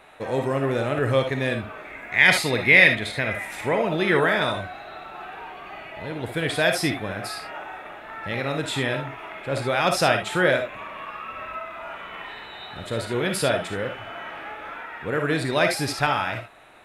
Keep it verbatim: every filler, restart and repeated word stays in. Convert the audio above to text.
Over under with that underhook, and then Assel again just kind of throwing Lee around. Able to finish that sequence. Hanging on the chin. Tries to go outside trip. Now tries to go inside trip. Whatever it is, he likes this tie.